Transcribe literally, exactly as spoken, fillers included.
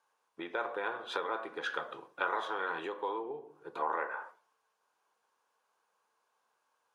Bitartean, zergatik eskatu, errazenera joko dugu eta aurrera.